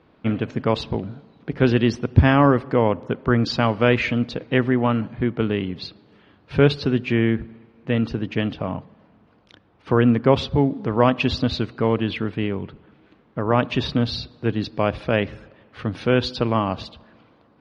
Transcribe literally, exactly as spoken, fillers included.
of the gospel, because it is the power of God that brings salvation to everyone who believes, first to the Jew, then to the Gentile. For in the gospel the righteousness of God is revealed, a righteousness that is by faith from first to last,